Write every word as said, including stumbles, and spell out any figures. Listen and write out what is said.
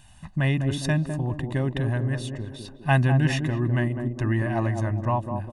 maid was sent for to go to her mistress, and Anushka remained with Daria Alexandrovna.